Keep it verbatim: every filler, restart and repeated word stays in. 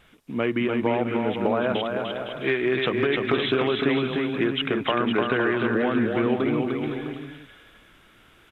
maybe involved in this blast. It's a big facility. It's confirmed that there is one building